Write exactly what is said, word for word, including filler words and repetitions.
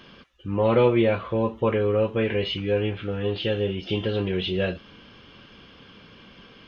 Moro viajó por Europa y recibió la influencia de distintas universidades.